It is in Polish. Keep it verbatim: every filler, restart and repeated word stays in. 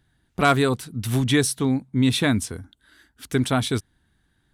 prawie od dwudziestu miesięcy. W tym czasie